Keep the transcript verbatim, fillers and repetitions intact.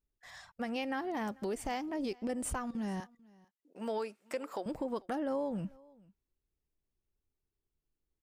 Mà nghe nói là buổi sáng đó duyệt binh xong là mùi kinh khủng khu vực đó luôn.